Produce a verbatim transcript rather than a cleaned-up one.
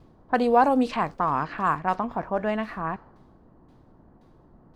พอดีว่าเรามีแขกต่อค่ะเราต้องขอโทษด้วยนะคะ